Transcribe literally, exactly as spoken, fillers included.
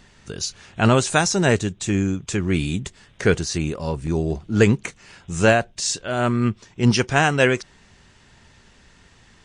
this. And I was fascinated to, to read, courtesy of your link, that um, in Japan they're